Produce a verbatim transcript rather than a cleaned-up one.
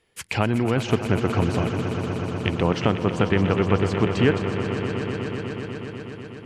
keinen U S-Schutz mehr bekommen soll. In Deutschland wird seitdem darüber diskutiert,